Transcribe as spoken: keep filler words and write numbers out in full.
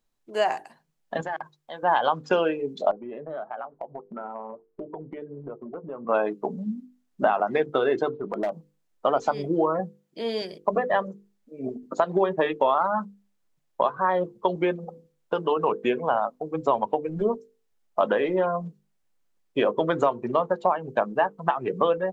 Dạ. Em ra em ra Hạ Long chơi bởi vì em thấy ở Hạ Long có một ờ, khu công viên được rất nhiều người cũng bảo là nên tới để chơi thử một lần, đó là Sun Ừ. Gua ấy. Ừ. Không biết em, ừ, Sun Gua em thấy có có hai công viên tương đối nổi tiếng là công viên rồng và công viên nước. Ở đấy ờ, kiểu công viên rồng thì nó sẽ cho anh một cảm giác nó mạo hiểm hơn đấy,